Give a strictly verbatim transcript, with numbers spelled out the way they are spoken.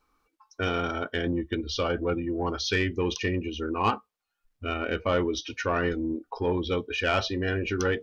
uh, and you can decide whether you want to save those changes or not. Uh, if I was to try and close out the chassis manager right